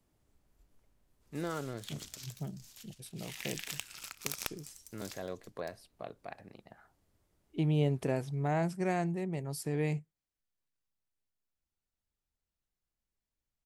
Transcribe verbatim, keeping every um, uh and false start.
No, no es, es un objeto. Entonces, no es algo que puedas palpar ni nada. y mientras más grande, menos se ve.